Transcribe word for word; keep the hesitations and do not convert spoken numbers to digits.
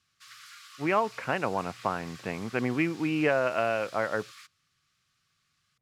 We all kinda wanna find things. I mean, we we, uh, uh, our our